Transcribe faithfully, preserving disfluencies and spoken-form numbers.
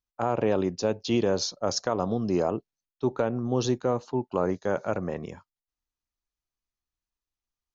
Ha realitzat gires a escala mundial tocant música folklòrica armènia.